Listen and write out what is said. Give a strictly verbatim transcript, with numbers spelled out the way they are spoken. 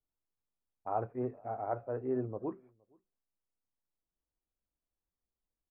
عارف ايه عارف ايه المغول؟